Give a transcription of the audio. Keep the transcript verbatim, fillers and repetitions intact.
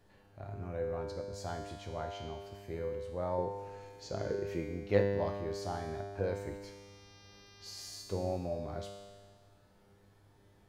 Uh, not everyone's got the same situation off the field as well. So if you can get, like you were saying, that perfect storm almost